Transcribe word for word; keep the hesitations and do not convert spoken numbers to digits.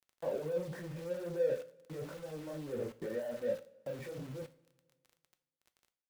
oranın kültürüne de yakın olman gerekiyor. Yani, yani çok uzun